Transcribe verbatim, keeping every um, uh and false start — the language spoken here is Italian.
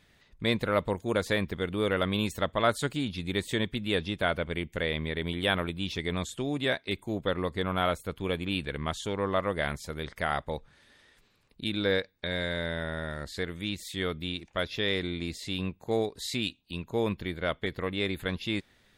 Mentre la procura sente per due ore la ministra a Palazzo Chigi, direzione P D agitata per il premier. Emiliano le dice che non studia e Cooperlo che non ha la statura di leader, ma solo l'arroganza del capo. Il eh, servizio di Pacelli si, inco- si incontri tra petrolieri francesi